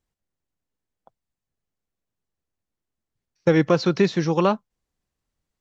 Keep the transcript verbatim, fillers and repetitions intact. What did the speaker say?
T'avais pas sauté ce jour-là?